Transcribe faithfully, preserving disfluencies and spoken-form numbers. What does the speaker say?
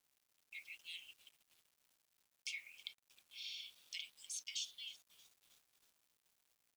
Period. But it was especially